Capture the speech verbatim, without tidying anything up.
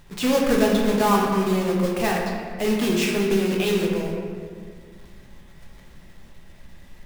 But you will prevent Madame from being a coquette, and Guiche from being amiable.